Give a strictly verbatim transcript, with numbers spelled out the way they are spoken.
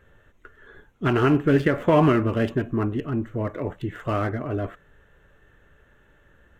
Anhand welcher Formel berechnet man die Antwort auf die Frage aller